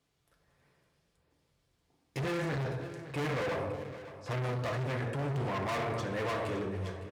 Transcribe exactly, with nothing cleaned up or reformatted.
Edellisellä kerralla sain ottaa hivenen tuntumaan Markuksen evankeliumia.